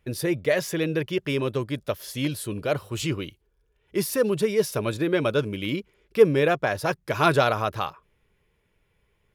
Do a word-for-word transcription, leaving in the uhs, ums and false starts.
سے gas cylinder کی قیمتوں کی تفصیل سن کر خوشی ہوئی۔ اس سے مجھے یہ سمجھنے میں مدد ملی کہ میرا پیسہ کہاں جا رہا تھا۔